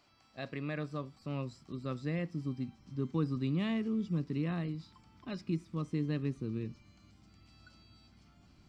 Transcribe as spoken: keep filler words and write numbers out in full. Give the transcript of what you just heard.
A primeira são os, os objetos, o, depois o dinheiro, os materiais. Acho que isso vocês devem saber.